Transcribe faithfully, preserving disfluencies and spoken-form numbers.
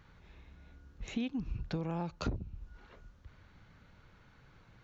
фильм дурак